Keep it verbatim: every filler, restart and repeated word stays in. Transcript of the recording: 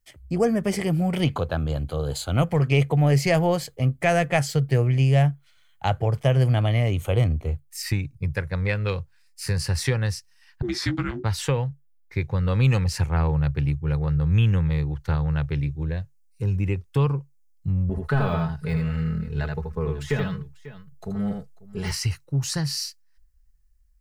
Igual me parece que es muy rico también todo eso, ¿no? Porque es como decías vos, en cada caso te obliga a aportar de una manera diferente. Sí, intercambiando sensaciones. A mí siempre me pasó que cuando a mí no me cerraba una película, cuando a mí no me gustaba una película, el director buscaba en la postproducción como las excusas